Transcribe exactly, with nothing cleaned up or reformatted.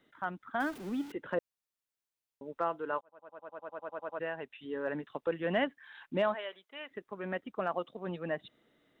tram-train, oui, c'est très... On vous parle de la et puis euh, la métropole lyonnaise, mais en réalité, cette problématique, on la retrouve au niveau national.